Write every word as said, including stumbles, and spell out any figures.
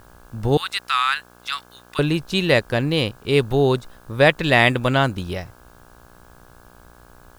भोज ताल जां उप्परली झीलै कन्नै एह् बोझ वेट्टलैंड बनांदी ऐ।